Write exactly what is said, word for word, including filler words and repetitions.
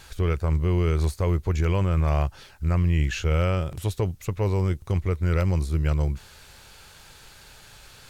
które tam były, zostały podzielone na, na mniejsze. Został przeprowadzony kompletny remont z wymianą